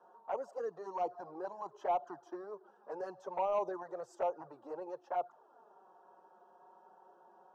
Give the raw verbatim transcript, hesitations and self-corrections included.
I was going to do like the middle of chapter two, and then tomorrow they were going to start in the beginning of chapter